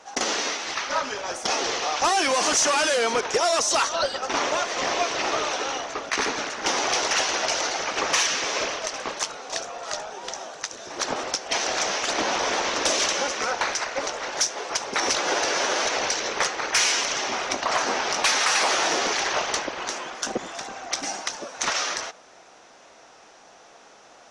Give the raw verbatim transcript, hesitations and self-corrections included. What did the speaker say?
ايوه خشوا عليهم يلا صح.